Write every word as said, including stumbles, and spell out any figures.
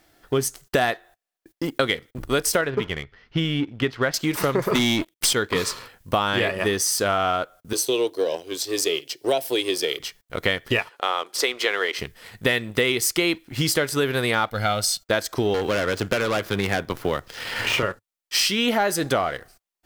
was that okay, let's start at the beginning. He gets rescued from the circus by yeah, yeah. this uh, this little girl who's his age, roughly his age. Okay. Yeah. Um, same generation. Then they escape. He starts living in the opera house. That's cool. Whatever. It's a better life than he had before. Sure. She has a daughter.